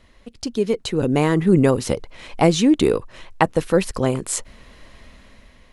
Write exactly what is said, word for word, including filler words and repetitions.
to give it to a man who knows it, as you do, at the first glance.